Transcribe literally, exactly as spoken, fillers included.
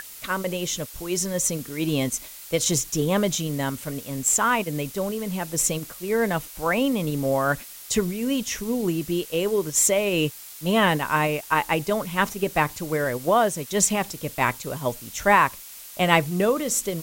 combination of poisonous ingredients that's just damaging them from the inside, and they don't even have the same clear enough brain anymore to really truly be able to say, man, I, I, I don't have to get back to where I was. I just have to get back to a healthy track. And I've noticed in